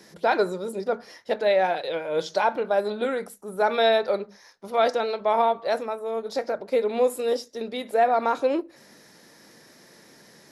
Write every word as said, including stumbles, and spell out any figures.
Platte zu wissen. Ich glaube, ich habe da ja äh, stapelweise Lyrics gesammelt und bevor ich dann überhaupt erstmal so gecheckt habe, okay, du musst nicht den Beat selber machen,